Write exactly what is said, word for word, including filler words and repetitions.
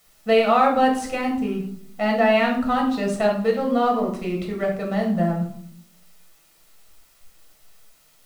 They are but scanty, and I am conscious have little novelty to recommend them.